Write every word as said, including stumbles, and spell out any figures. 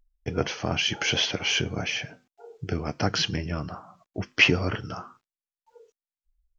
Jego twarz i przestraszyła się. Była tak zmieniona, upiorna.